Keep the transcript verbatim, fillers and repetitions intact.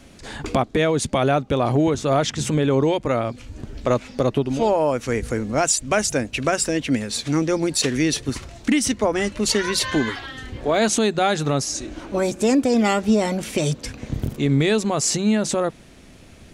papel espalhado pela rua. Você acha que isso melhorou para para todo mundo? Foi, foi, foi bastante, bastante mesmo. Não deu muito serviço, principalmente para o serviço público. Qual é a sua idade, dona Cecília? oitenta e nove anos feito. E mesmo assim a senhora